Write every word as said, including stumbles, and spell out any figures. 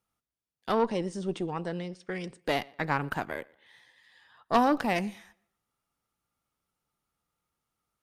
Oh, okay, this is what you want them to experience? Bet, I got them covered. Oh, okay.